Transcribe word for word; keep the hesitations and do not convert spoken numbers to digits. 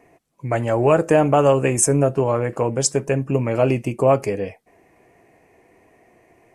Baina uhartean badaude izendatu gabeko beste tenplu megalitikoak ere.